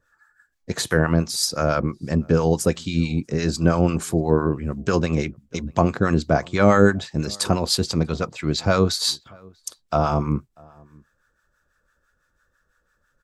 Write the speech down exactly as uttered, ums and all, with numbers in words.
experiments um, and builds. Like he is known for, you know, building a, a bunker in his backyard and this tunnel system that goes up through his house. Um,